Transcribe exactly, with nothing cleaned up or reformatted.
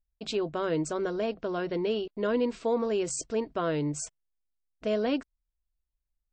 phalangeal bones on the leg below the knee, known informally as splint bones. Their legs